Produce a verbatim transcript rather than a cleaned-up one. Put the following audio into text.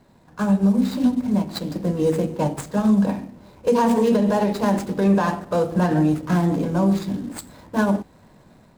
our emotional connection to the music gets stronger. It has an even better chance to bring back both memories and emotions. Now,